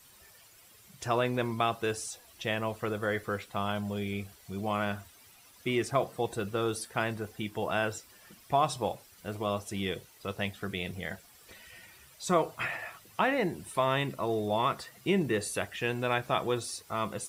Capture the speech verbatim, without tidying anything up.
telling them about this channel for the very first time. We, we want to be as helpful to those kinds of people as possible, as well as to you. So thanks for being here. So I didn't find a lot in this section that I thought was um,